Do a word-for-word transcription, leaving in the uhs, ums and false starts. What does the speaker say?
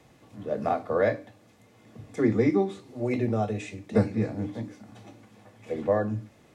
Is that not correct? Three legals? We do not issue T Vs. Yeah, I think so. Beg your pardon?